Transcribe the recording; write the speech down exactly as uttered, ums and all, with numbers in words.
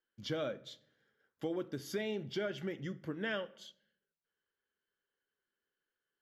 judge. For with the same judgment you pronounce,